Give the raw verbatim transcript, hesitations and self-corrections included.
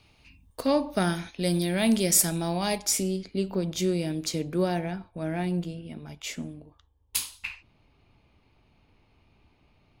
Kopa lenye rangi ya samawati liko juu ya mcheduara wa rangi ya machungwa.